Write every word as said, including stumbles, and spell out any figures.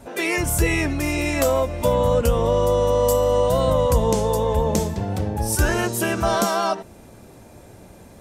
Pinsi mi oporo